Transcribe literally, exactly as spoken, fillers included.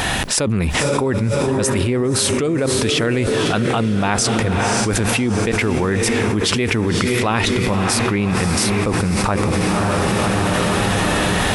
Suddenly, Gordon, as the hero, strode up to Shirley and unmasked him with a few bitter words which later would be flashed upon the screen in spoken title.